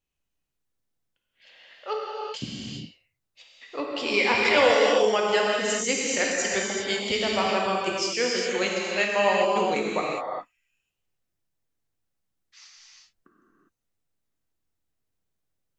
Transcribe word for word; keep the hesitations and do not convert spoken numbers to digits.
OK. OK, après on on m'a bien précisé que c'est un petit peu compliqué d'avoir la bonne texture, il faut être vraiment doué, quoi.